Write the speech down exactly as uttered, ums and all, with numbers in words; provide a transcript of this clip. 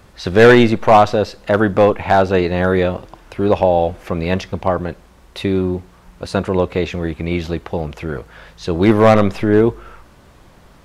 It's a very easy process. Every boat has a, an area through the hull from the engine compartment to a central location where you can easily pull them through. So we've run them through.